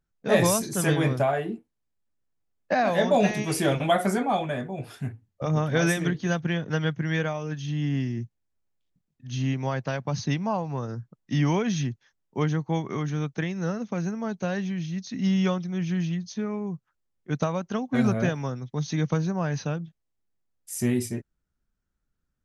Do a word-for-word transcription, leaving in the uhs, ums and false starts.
Eu É, se, gosto se também, mano. aguentar aí. É, É bom, tipo assim, ó, ontem. não vai fazer mal, né? É bom. Aham, Quanto eu mais lembro você. que na, pri- na minha primeira aula de, de Muay Thai eu passei mal, mano. E hoje, hoje eu, co- hoje eu tô treinando, fazendo Muay Thai, Jiu-Jitsu, e ontem no Jiu-Jitsu eu, eu tava tranquilo até, Aham. mano. Conseguia fazer mais, sabe? Sei, sei.